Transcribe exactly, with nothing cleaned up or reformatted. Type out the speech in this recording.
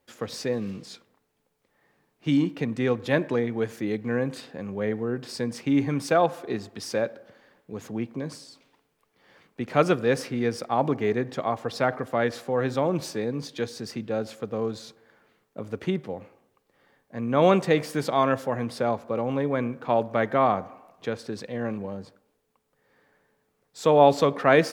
for sins. He can deal gently with the ignorant and wayward, since he himself is beset with weakness. Because of this, he is obligated to offer sacrifice for his own sins, just as he does for those of the people. And no one takes this honor for himself, but only when called by God, just as Aaron was. So also Christ